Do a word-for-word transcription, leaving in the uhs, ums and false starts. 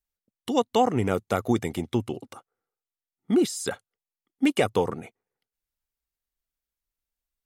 Tuo torni näyttää kuitenkin tutulta. Missä? Mikä torni?